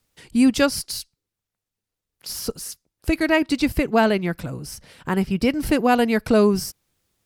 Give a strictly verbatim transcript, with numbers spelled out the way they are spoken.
You just s- figured out, did you fit well in your clothes? And if you didn't fit well in your clothes,